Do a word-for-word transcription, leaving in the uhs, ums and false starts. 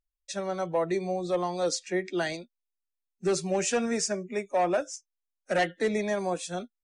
when a body moves along a straight line, this motion we simply call as rectilinear motion,